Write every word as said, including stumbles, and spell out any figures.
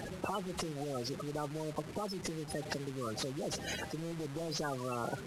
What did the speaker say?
positive words. It would have more of a positive effect on the world. So yes, the media does have uh,